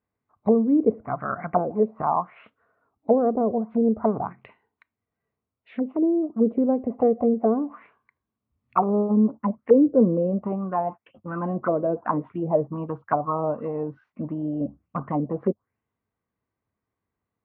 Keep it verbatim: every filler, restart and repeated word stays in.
or rediscover about yourself or about working in product. Shrishani, would you like to start things off? Um, I think the main thing that women in product actually helped me discover is the authenticity